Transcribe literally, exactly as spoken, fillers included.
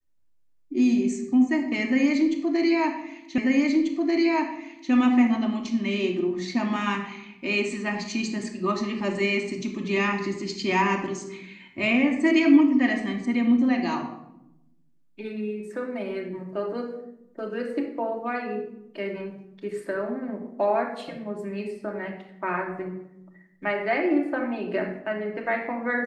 Isso, com certeza. Aí a gente poderia, aí a gente poderia chamar Fernanda Montenegro, chamar eh, esses artistas que gostam de fazer esse tipo de arte, esses teatros. É, seria muito interessante, seria muito legal. Isso mesmo, todo, todo esse povo aí, que a gente, que são ótimos nisso, né, que fazem. Mas é isso, amiga. A gente vai conversar.